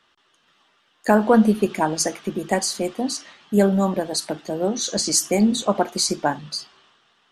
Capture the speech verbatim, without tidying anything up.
Cal quantificar les activitats fetes i el nombre d'espectadors, assistents o participants.